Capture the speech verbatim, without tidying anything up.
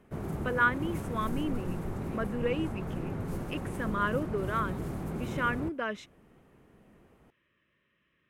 ਪਲਾਨੀਸਵਾਮੀ ਨੇ ਮਦੁਰਈ ਵਿਖੇ ਇੱਕ ਸਮਾਰੋਹ ਦੌਰਾਨ ਵਿਸ਼ਾਣੂ ਦਾ